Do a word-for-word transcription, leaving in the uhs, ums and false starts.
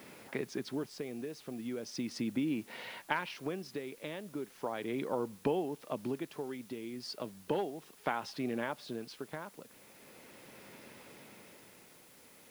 It's, it's worth saying this from the U S C C B. Ash Wednesday and Good Friday are both obligatory days of both fasting and abstinence for Catholics.